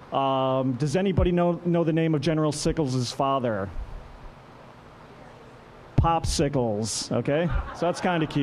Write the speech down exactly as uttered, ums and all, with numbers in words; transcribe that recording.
Um, does anybody know, know the name of General Sickles' father? Pop Sickles, okay? So that's kind of cute.